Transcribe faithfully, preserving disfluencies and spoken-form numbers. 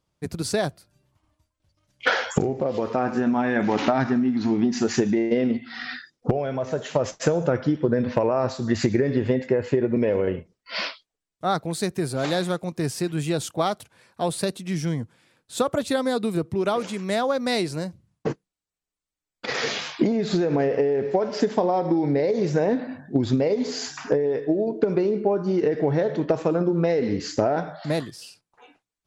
E tudo certo? Opa, boa tarde, Zé Maia. Boa tarde, amigos ouvintes da C B M. Bom, é uma satisfação estar aqui podendo falar sobre esse grande evento que é a Feira do Mel aí. Ah, com certeza. Aliás, vai acontecer dos dias quatro ao sete de junho. Só para tirar minha dúvida, plural de mel é méis, né? Isso, Zé Maia. É, pode ser falado méis, né? Os méis, é, ou também pode, é correto, tá falando meles, tá? Meles.